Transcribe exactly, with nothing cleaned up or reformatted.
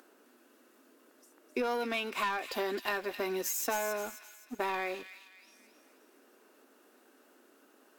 You're the main character and everything is so very